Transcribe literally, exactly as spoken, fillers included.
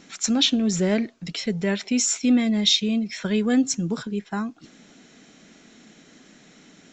f ttnac n uzal deg taddart-is Timanacin deg tɣiwant n Buxlifa.